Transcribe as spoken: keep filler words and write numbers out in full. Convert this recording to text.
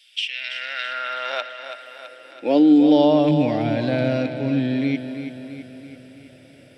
والله على كل